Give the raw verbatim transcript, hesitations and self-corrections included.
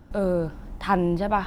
เออทันใช่ปะ